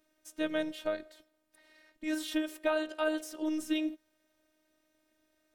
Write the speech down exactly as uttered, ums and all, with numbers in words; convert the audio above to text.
der Menschheit. Dieses Schiff galt als unsinkbar